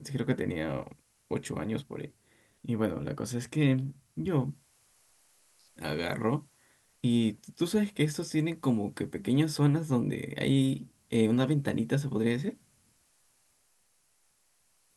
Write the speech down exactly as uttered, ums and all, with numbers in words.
Sí, creo que tenía ocho años por ahí. Y bueno, la cosa es que yo agarro y tú sabes que estos tienen como que pequeñas zonas donde hay eh, una ventanita, se podría decir.